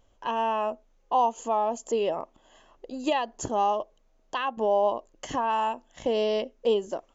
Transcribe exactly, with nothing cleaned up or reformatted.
uh, overseas, yet double car he is.